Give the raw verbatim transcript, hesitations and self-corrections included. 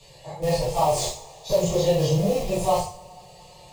Nesta fase, estamos com agendas muito fáceis.